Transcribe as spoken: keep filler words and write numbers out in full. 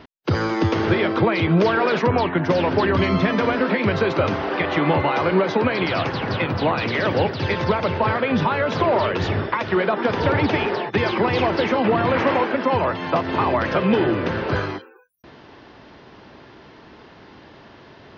The Acclaim wireless remote controller for your Nintendo Entertainment System gets you mobile in WrestleMania. In Flying Airwolf, its rapid fire means higher scores. Accurate up to thirty feet. The Acclaim official wireless remote controller. The power to move.